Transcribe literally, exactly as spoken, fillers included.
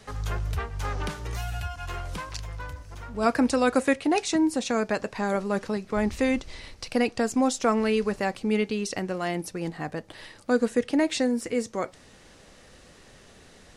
Welcome to Local Food Connections, a show about the power of locally grown food to connect us more strongly with our communities and the lands we inhabit. Local Food Connections is brought